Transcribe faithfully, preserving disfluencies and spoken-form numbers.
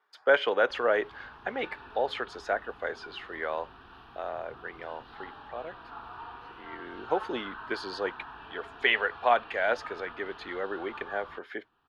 Special, that's right. I make all sorts of sacrifices for y'all. Uh, I bring y'all free product. You, hopefully this is like your favorite podcast because I give it to you every week and have for